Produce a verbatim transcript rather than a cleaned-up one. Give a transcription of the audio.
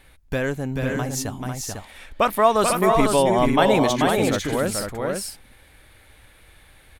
better than better myself. Than myself. But for all those but new people, um, my name is Tristan Sartoris.